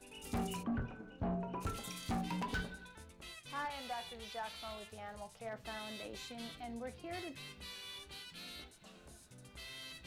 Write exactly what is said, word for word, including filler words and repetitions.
Hi, I'm Doctor DiGiacomo with the Animal Care Foundation, and we're here to